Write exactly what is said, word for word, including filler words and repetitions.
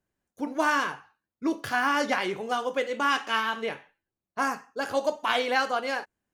คุณว่าลูกค้าใหญ่ของเราก็เป็นไอ้บ้ากามเนี่ยฮะแล้วเขาก็ไปแล้วตอนเนี้ย